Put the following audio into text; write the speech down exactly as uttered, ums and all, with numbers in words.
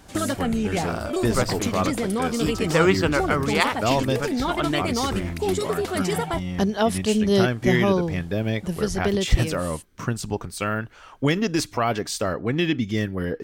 Toda a família. There's a physical product like this. There is an, a reaction, but it's not a negative. And often the, time period the whole, of the pandemic, the where pathogens are of principal concern. When did this project start? When did it begin where